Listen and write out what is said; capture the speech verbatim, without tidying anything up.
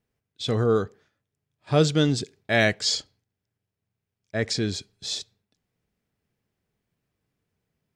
So her husband's ex, ex's